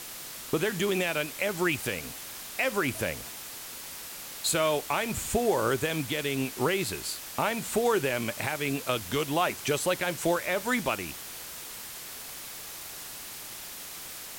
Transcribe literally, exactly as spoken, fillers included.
But they're doing that on everything. Everything. So I'm for them getting raises. I'm for them having a good life, just like I'm for everybody